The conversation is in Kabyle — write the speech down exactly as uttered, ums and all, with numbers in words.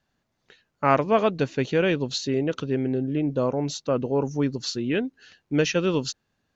Ɛerḍeɣ ad d-afeɣ kra iḍebsiyen iqdimen n Linda Ronstadt ɣur bu iḍebsiyen, maca d iḍebsiyen.